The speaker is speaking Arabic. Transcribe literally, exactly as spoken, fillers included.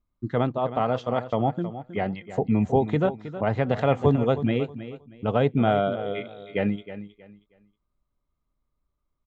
كمان تقطع عليها شرايح طماطم يعني فوق من فوق كده، وبعد كده تدخلها الفرن لغايه ما ايه، لغايه ما يعني